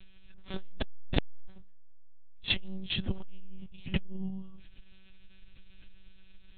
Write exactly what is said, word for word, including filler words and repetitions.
Change the way you